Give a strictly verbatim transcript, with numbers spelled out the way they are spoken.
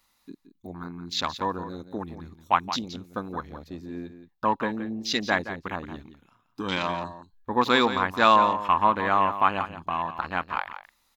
我们小时候的那个过年的环境跟氛围哦，其实都跟现在是不太一样的啦。对啊，不过所以我们还是要好好的要发下红包，打下牌，